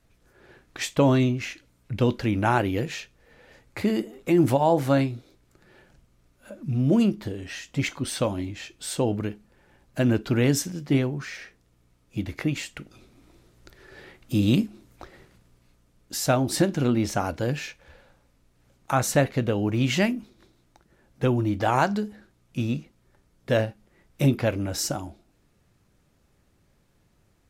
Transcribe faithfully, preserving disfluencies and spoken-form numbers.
questões doutrinárias que envolvem muitas discussões sobre a natureza de Deus e de Cristo. E são centralizadas acerca da origem, da unidade e da encarnação.